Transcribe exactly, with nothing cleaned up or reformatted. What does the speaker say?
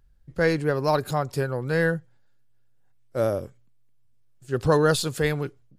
page. We have a lot of content on there. Uh, if you're a pro wrestling fan, we,